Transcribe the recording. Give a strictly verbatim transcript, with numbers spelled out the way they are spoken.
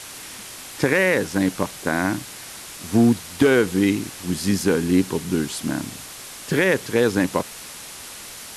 très important, vous devez vous isoler pour deux semaines. Très, très important.